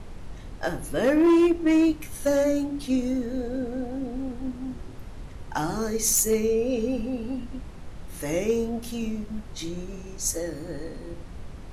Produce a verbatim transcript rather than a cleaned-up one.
A very big thank you. I say thank you, Jesus.